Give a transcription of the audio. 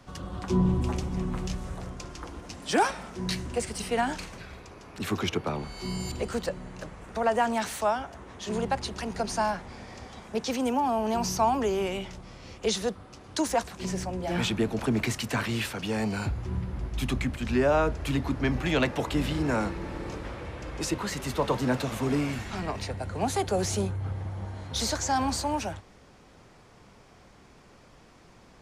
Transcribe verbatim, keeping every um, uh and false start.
Jean? Qu'est-ce que tu fais là? Il faut que je te parle. Écoute, pour la dernière fois, je ne voulais pas que tu le prennes comme ça. Mais Kevin et moi, on est ensemble et, et je veux tout faire pour qu'il se sente bien. J'ai bien compris, mais qu'est-ce qui t'arrive, Fabienne? Tu t'occupes plus de Léa, tu l'écoutes même plus, il y en a que pour Kevin. Et c'est quoi cette histoire d'ordinateur volé? Oh non, tu vas pas commencer, toi aussi. Je suis sûre que c'est un mensonge.